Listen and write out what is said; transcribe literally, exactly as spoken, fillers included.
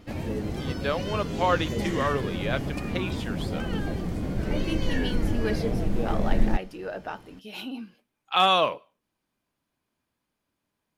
You don't want to party too early. You have to pace yourself. I think he means he wishes you felt like I do about the game. Oh.